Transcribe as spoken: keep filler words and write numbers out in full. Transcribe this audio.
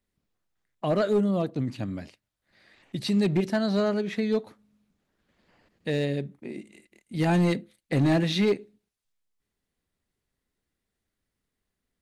Ara öğün olarak da mükemmel. İçinde bir tane zararlı bir şey yok. Ee, yani enerji